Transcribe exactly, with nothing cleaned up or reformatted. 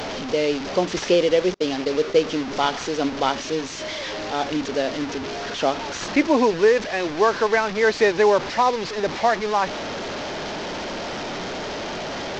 they confiscated everything, and they were taking boxes and boxes uh, into the into the trucks. People who live and work around here say there were problems in the parking lot